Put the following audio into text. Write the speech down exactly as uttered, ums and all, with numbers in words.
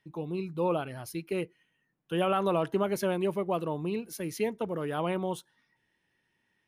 cinco mil dólares. Así que estoy hablando, la última que se vendió fue cuatro mil seiscientos, pero ya vemos